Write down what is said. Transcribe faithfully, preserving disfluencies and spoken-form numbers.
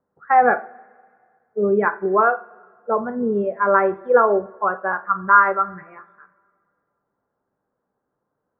แค่แบบเอออยากรู้ว่าแล้วมันมีอะไรที่เราพอจะทำได้บ้างไหมอะ